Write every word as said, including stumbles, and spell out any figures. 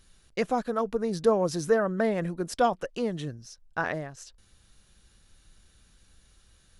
"If I can open these doors, is there a man who can start the engines?" I asked.